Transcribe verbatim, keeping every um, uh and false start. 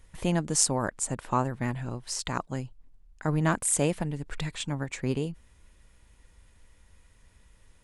"Nothing of the sort," said Father Van Hove stoutly. "Are we not safe under the protection of our treaty?"